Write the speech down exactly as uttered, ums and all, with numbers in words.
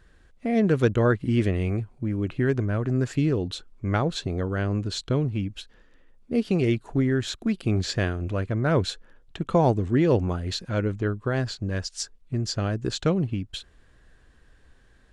And of a dark evening we would hear them out in the fields, mousing around the stone heaps, making a queer squeaking sound like a mouse to call the real mice out of their grass nests inside the stone heaps.